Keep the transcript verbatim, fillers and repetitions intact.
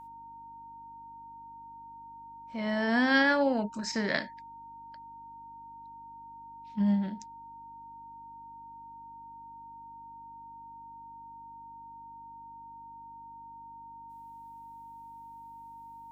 嗯，我不是人。嗯，